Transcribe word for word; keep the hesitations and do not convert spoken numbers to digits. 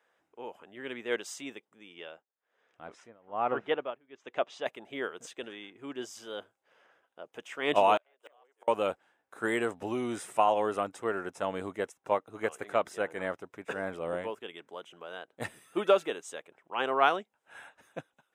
Oh, and you're going to be there to see the the. Uh, I've seen a lot forget of. Forget about who gets the cup second here. It's going to be who does uh, uh, Pietrangelo. Oh, I, all the Creative Blues followers on Twitter to tell me who gets the puck, who gets oh, the cup get, second yeah, after Pietrangelo. Right? We're both going to get bludgeoned by that. Who does get it second? Ryan O'Reilly.